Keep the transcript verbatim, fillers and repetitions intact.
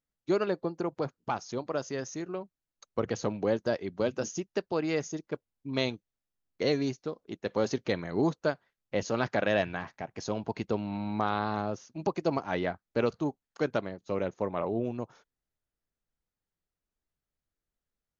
Yo no le encuentro pues pasión, por así decirlo, porque son vueltas y vueltas. Sí te podría decir que me he visto y te puedo decir que me gusta, eh, son las carreras de NASCAR, que son un poquito más, un poquito más allá. Pero tú, cuéntame sobre el Fórmula Uno.